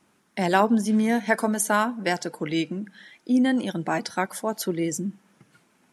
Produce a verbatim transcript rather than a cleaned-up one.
Erlauben Sie mir, Herr Kommissar, werte Kollegen, Ihnen Ihren Beitrag vorzulesen.